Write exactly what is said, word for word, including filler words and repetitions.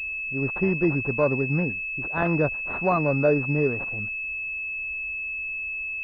He was too busy to bother with me. His anger swung on those nearest him.